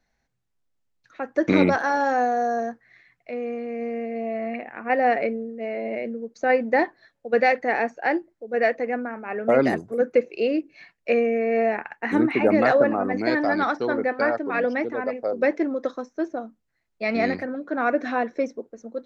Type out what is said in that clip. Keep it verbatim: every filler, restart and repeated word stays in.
حطيتها امم. بقى آه، على ال- الويب سايت ده، وبدأت أسأل وبدأت أجمع معلومات أنا حلو غلطت في إيه. آه، ان أهم انت حاجة جمعت الأول عملتها معلومات إن عن أنا أصلا الشغل جمعت بتاعك معلومات والمشكله، عن ده حلو. الجروبات المتخصصة. يعني أنا امم. كان ممكن أعرضها على الفيسبوك بس ما كنتش